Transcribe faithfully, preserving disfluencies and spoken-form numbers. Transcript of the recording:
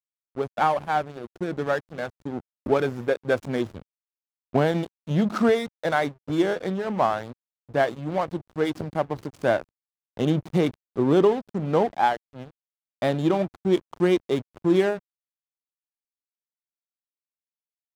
without having a clear direction as to what is the de- destination. When you create an idea in your mind that you want to create some type of success, and you take little to no action, and you don't create a clear